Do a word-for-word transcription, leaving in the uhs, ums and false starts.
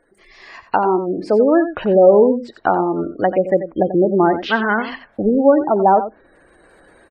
Um, so we were closed, um, like I said, like mid-March. Uh-huh. We weren't allowed